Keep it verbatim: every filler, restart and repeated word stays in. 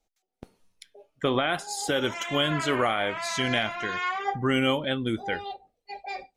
The last set of twins arrived soon after, Bruno and Luther.